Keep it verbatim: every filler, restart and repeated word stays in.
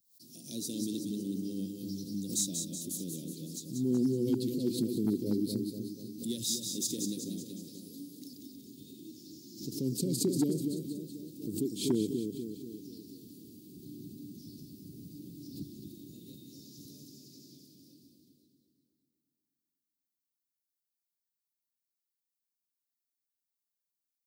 أعزائي من الصعب في فوري more more education for me guys. Yes, it's getting it back. The fantastic work of Vic Short.